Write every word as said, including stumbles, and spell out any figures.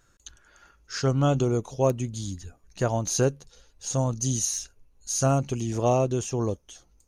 Chemin de Le Croix du Guid, quarante-sept, cent dix Sainte-Livrade-sur-Lot